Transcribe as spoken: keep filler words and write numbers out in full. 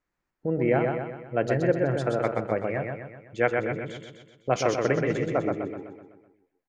Un dia, l'agent de premsa de la companyia, Jack Mills, la sorprèn llegint la Bíblia.